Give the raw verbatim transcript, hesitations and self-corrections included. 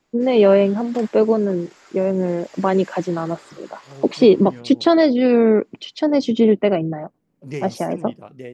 국내 여행 한 번 빼고는 여행을 많이 가진 않았습니다. 어 혹시 막 그렇군요. 추천해 줄 추천해 주실 데가 있나요? 네 아시아에서? 있습니다. 네.